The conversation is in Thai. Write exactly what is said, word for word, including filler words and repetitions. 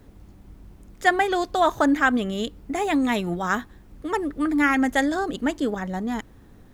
จะไม่รู้ตัวคนทำอย่างนี้ได้ยังไงวะมันมันงานมันจะเริ่มอีกไม่กี่วันแล้วเนี่ย